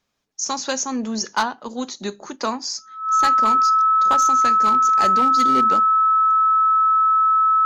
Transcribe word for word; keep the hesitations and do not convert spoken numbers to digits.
cent soixante-douze A route de Coutances, cinquante, trois cent cinquante à Donville-les-Bains